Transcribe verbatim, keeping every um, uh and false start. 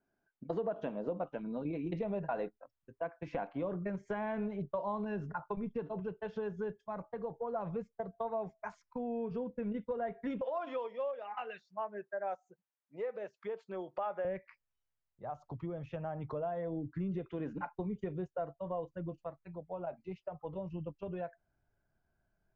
No zobaczymy, zobaczymy. No jedziemy dalej. Tak czy siak. Jorgensen i to on znakomicie dobrze też z czwartego pola wystartował w kasku żółtym Nikolaj Klimt. Oj, oj, oj, ależ mamy teraz niebezpieczny upadek. Ja skupiłem się na Nikolaju Klimcie, który znakomicie wystartował z tego czwartego pola. Gdzieś tam podążył do przodu jak